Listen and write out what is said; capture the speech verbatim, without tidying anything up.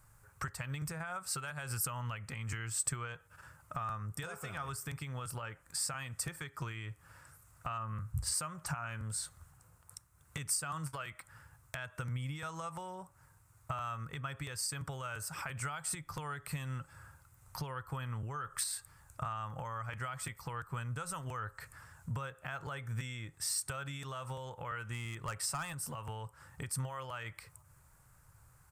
pretending to have. So that has its own like dangers to it. Um, the other Definitely. thing I was thinking was like scientifically, um, sometimes it sounds like at the media level, um, it might be as simple as hydroxychloroquine chloroquine works, um, or hydroxychloroquine doesn't work. But at like the study level or the like science level, it's more like